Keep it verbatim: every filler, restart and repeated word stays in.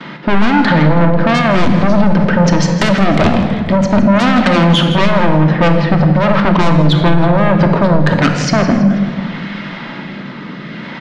For a long time, the Queen visited the princess every day, and spent many hours wandering with her through the beautiful gardens where the Lord of the Queen could not see them.